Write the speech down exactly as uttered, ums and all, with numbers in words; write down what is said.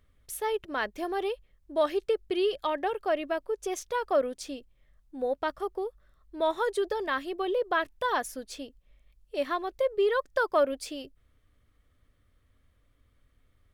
Website ମାଧ୍ୟମରେ ବହିଟି pre order କରିବାକୁ ଚେଷ୍ଟା କରୁଛି, ମୋ ପାଖକୁ ମହଜୁଦ ନାହିଁ ବୋଲି ବାର୍ତ୍ତା ଆସୁଛି, ଏହା ମୋତେ ବିରକ୍ତ କରୁଛି।